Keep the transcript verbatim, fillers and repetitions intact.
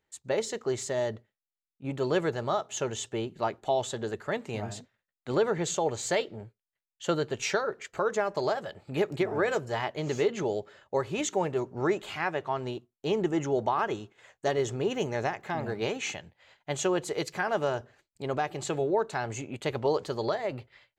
basically said, you deliver them up, so to speak, like Paul said to the Corinthians, right. deliver his soul to Satan so that the church, purge out the leaven, get, get right. rid of that individual, or he's going to wreak havoc on the individual body that is meeting there, that congregation. Mm. And so it's it's kind of a, you know, back in Civil War times, you, you take a bullet to the leg,